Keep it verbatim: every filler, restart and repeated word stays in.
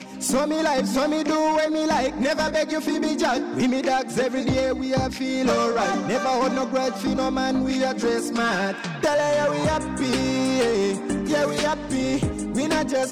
So me life, so me do what me like. Never beg you fi be jack. We me dogs every day, we a feel alright. Never hold no grudge fi no man, we a dress mad. Tell her yeah we happy, yeah we happy. We not just